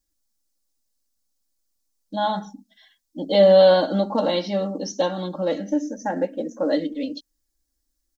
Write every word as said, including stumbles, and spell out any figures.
Nossa, eh, no colégio, eu estudava num colégio, não sei se você sabe aqueles colégios de vinte.